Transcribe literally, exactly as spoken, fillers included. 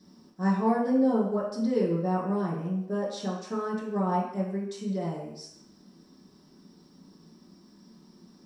I hardly know what to do about writing, but shall try to write every two days.